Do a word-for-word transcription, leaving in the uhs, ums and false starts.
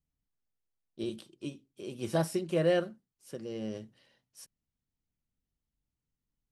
Y, y- y quizás sin querer se le,